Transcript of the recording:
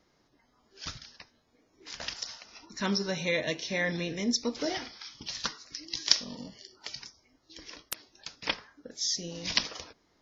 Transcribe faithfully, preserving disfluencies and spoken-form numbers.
It comes with a hair, a care and maintenance booklet. So let's see.